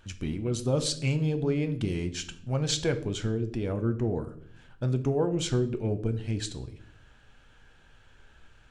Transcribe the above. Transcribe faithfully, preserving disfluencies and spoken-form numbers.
B was thus amiably engaged when a step was heard at the outer door, and the door was heard to open hastily.